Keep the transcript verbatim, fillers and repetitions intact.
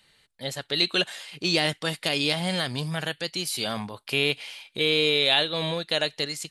esa película, y ya después caías en la misma repetición, vos que eh, algo muy característico